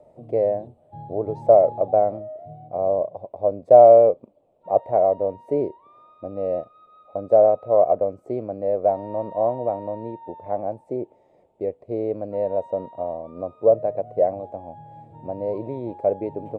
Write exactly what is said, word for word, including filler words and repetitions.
ke wulusar abang honjar athar adon si mane honjar athar adon si mane wang non ong wang non ni pukhang an si birthe mane lason non puan ta ka thiang lo ta ho mane ili karbe dum